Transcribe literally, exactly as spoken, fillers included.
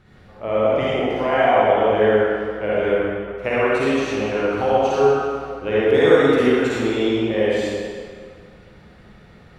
uh, people proud of their, uh, their heritage and their culture. They are very dear to me as